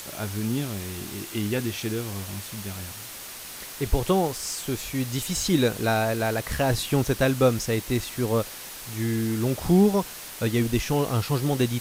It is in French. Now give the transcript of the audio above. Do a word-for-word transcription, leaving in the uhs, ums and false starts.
à venir, et il y a des chefs-d'œuvre ensuite derrière. Et pourtant, ce fut difficile, la, la, la création de cet album. Ça a été sur euh, du long cours, il euh, y a eu des ch- un changement d'éditeur